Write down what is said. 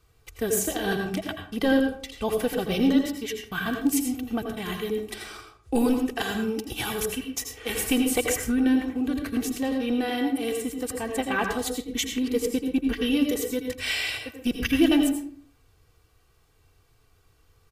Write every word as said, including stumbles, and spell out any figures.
dass äh, wieder Stoffe verwendet, die schon vorhanden sind, Materialien. Und ähm, ja, es gibt, es sind sechs Bühnen, hundert Künstlerinnen, es ist das ganze Rathaus wird bespielt, es wird vibriert, es wird vibrierend